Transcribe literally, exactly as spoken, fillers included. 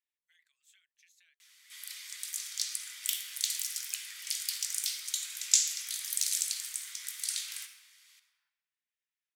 Very cool. So just uh